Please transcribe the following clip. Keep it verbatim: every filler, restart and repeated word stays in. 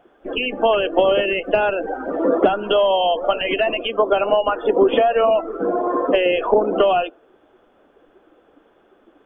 Equipo de poder estar dando con el gran equipo que armó Maxi Puyaro eh, junto al